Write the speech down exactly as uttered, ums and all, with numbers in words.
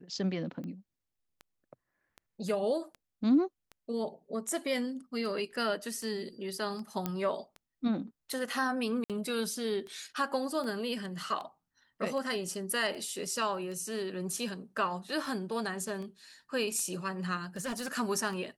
身边的朋友？有，嗯我我这边我有一个就是女生朋友，嗯，就是她明明就是她工作能力很好，然对，后她以前在学校也是人气很高，就是很多男生会喜欢她，可是她就是看不上眼。